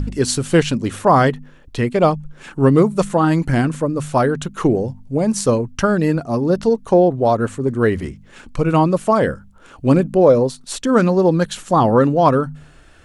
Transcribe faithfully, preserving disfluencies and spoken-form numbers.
is sufficiently fried, take it up, remove the frying pan from the fire to cool. When so, turn in a little cold water for the gravy. Put it on the fire. When it boils, stir in a little mixed flour and water.